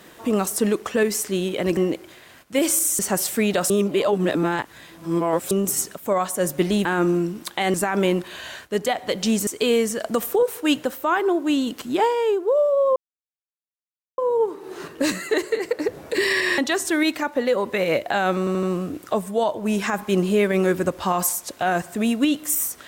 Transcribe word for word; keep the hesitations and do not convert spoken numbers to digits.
helping us to look closely, and again, this has freed us for us as believers um, and examine the depth that Jesus is. The fourth week, the final week, yay, woo! And just to recap a little bit um, of what we have been hearing over the past uh, three weeks,